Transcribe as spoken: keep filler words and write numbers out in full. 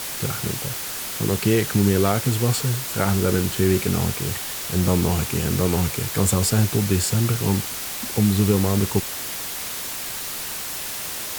teruglopen. Van oké, okay, ik moet meer lakens wassen, vragen we dat in twee weken nog een keer. En dan nog een keer, en dan nog een keer. Ik kan zelfs zeggen tot december, want om de zoveel maanden komt